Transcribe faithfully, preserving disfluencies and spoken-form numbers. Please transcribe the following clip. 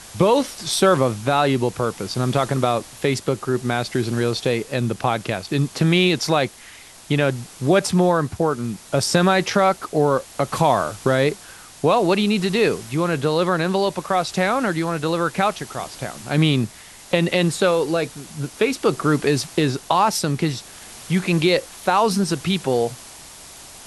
Both serve a valuable purpose. And I'm talking about Facebook group Masters in Real Estate and the podcast. And to me, it's like, you know, what's more important, a semi-truck or a car, right? Well, what do you need to do? Do you want to deliver an envelope across town, or do you want to deliver a couch across town? I mean, and and so like the Facebook group is is awesome because you can get thousands of people